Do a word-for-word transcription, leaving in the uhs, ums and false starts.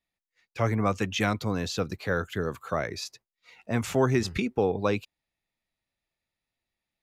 talking about the gentleness of the character of Christ. And for his mm. people, like,